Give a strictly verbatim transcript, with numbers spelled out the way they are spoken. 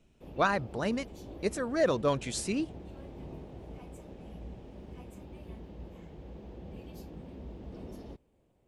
Why blame it? It's a riddle, don't you see?